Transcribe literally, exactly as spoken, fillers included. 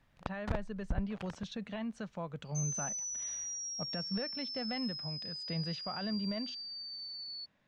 teilweise bis an die russische Grenze vorgedrungen sei. Ob das wirklich der Wendepunkt ist, den sich vor allem die Menschen